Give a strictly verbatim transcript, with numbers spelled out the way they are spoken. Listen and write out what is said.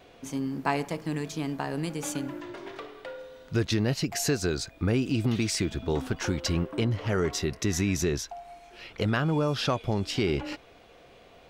in biotechnology and biomedicine. The genetic scissors may even be suitable for treating inherited diseases. Emmanuelle Charpentier